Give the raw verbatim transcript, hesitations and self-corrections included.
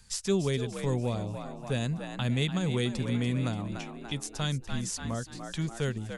Still waited for a while. Then, I made my way to the main lounge. Its timepiece marked two thirty.